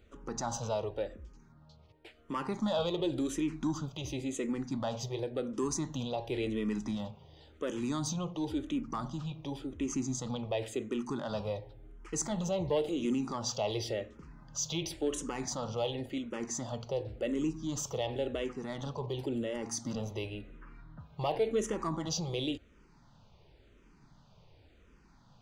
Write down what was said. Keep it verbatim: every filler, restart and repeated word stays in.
पचास हज़ार रुपये। मार्केट में अवेलेबल दूसरी दो सौ पचास सीसी सेगमेंट की बाइक्स भी लगभग दो से तीन लाख के रेंज में मिलती हैं, पर लियोन्सिनो दो सौ पचास बाकी की दो सौ पचास सीसी सेगमेंट बाइक से बिल्कुल अलग है। इसका डिज़ाइन बहुत ही यूनिक और स्टाइलिश है। स्ट्रीट स्पोर्ट्स बाइक्स और रॉयल एनफील्ड बाइक से हटकर बेनेली की ये स्क्रैम्बलर बाइक राइडर को बिल्कुल नया एक्सपीरियंस देगी। मार्केट में इसका कंपटीशन मेनली